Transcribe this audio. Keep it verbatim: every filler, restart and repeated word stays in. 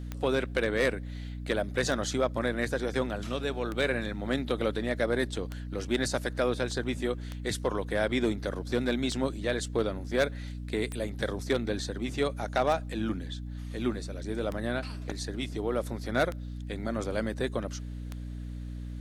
poder prever que la empresa nos iba a poner en esta situación al no devolver en el momento que lo tenía que haber hecho los bienes afectados al servicio, es por lo que ha habido interrupción del mismo, y ya les puedo anunciar que la interrupción del servicio acaba el lunes. El lunes a las diez de la mañana el servicio vuelve a funcionar en manos de la M T con absoluto